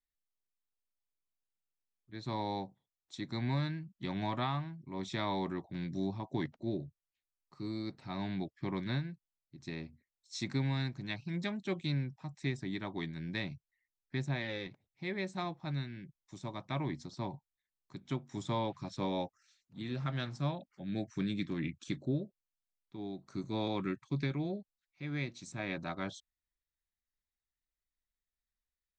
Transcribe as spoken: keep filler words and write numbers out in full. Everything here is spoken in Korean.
그래서 지금은 영어랑 러시아어를 공부하고 있고, 그 다음 목표로는 이제 지금은 그냥 행정적인 파트에서 일하고 있는데, 회사에 해외 사업하는 부서가 따로 있어서 그쪽 부서 가서 일하면서 업무 분위기도 익히고, 또 그거를 토대로 해외 지사에 나갈 수,